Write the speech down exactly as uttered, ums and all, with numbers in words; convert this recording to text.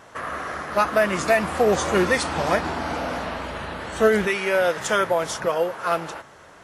That then is then forced through this pipe, through the, uh, the turbine scroll, and